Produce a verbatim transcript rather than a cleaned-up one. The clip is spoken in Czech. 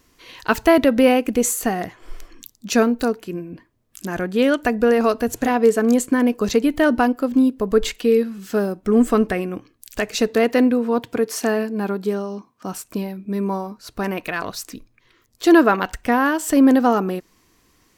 A v té době, kdy se John Tolkien narodil, tak byl jeho otec právě zaměstnán jako ředitel bankovní pobočky v Bloemfonteinu. Takže to je ten důvod, proč se narodil vlastně mimo Spojené království. Johnova matka se jmenovala Maeve